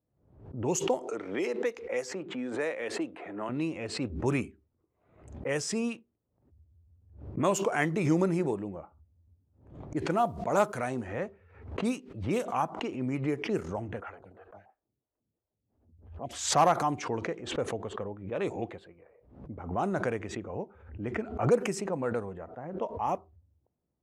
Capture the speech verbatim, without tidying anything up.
دوستوں ریپ ایک ایسی چیز ہے, ایسی گھنونی, ایسی بری, ایسی, میں اس کو اینٹی ہیومن ہی بولوں گا, اتنا بڑا کرائم ہے کہ یہ آپ کے امیڈیٹلی رونگٹے کھڑے کر دیتا ہے. آپ سارا کام چھوڑ کے اس پہ فوکس کرو گے, یار ہو کیسے گیا ہے, بھگوان نہ کرے کسی کا ہو, لیکن اگر کسی کا مرڈر ہو جاتا ہے تو آپ